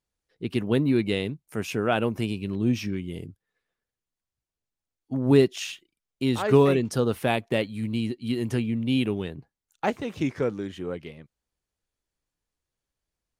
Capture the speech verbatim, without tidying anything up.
It can win you a game for sure. I don't think it can lose you a game, which is I good think, until the fact that you need you, until you need a win. I think he could lose you a game.